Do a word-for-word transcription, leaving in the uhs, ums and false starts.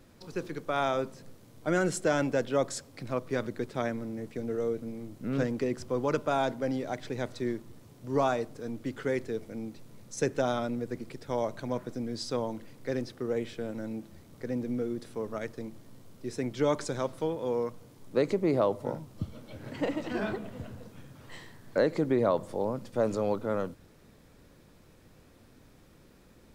Specific about, I mean, I understand that drugs can help you have a good time and if you're on the road and mm. playing gigs, but what about when you actually have to write and be creative and sit down with a guitar, come up with a new song, get inspiration and get in the mood for writing? Do you think drugs are helpful, or? They could be helpful. Yeah. They could be helpful. It depends on what kind of